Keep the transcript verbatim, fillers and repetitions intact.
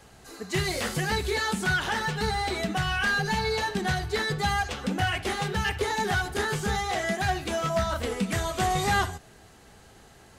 جيتك يا صاحبي ما علي من الجدال، معك معك لو تصير القوة في قضية.